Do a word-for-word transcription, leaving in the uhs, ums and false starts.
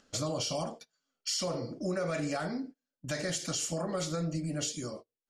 de la sort són una variant d'aquestes formes d'endevinació.